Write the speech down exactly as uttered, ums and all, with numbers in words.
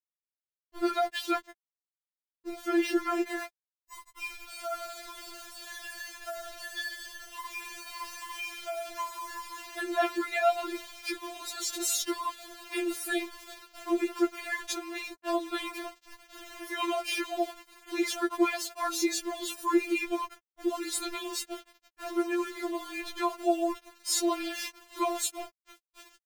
And that reality draws us to strong in faith, and we prepare to meet the later. If you're not sure, please request R C Sproul's free ebook, What is the Gospel? At renewing your mind dot org slash gospel.